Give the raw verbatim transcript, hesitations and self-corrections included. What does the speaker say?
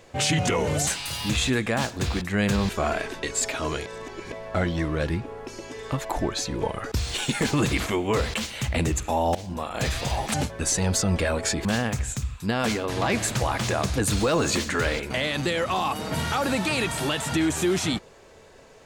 Cheetos. You should have got Liquid Drano five. It's coming. Are you ready? Of course you are. You're late for work, and it's all my fault. The Samsung Galaxy Max. Now your light's blocked up as well as your drain. And they're off. Out of the gate, it's Let's Do Sushi.